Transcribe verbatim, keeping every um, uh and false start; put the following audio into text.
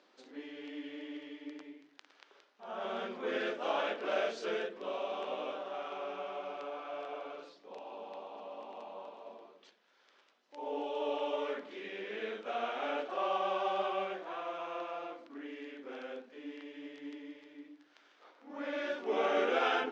And with thy blessed blood hast bought, forgive that I have grieved thee with word and